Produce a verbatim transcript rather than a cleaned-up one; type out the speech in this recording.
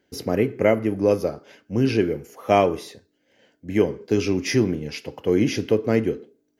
смотреть правде в глаза. Мы живем в хаосе. Бьон, ты же учил меня, что кто ищет, тот найдет.